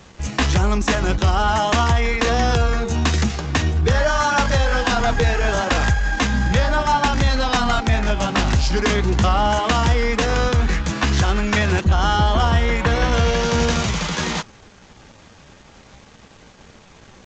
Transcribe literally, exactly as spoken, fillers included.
Canım seni kalaydı. Beri ara beri ara beri ara. Beni kala beni kala beni kala. Yüreğim kalaydı. Canım beni kalaydı.